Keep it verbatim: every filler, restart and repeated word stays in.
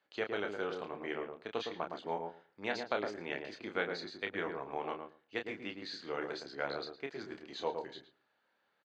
και απελευθέρωση των ομήρων και το σχηματισμό μιας Παλαιστινιακής κυβέρνησης εμπειρογνωμόνων για τη διοίκηση της Λωρίδας της Γάζας και της Δυτικής Όχθης.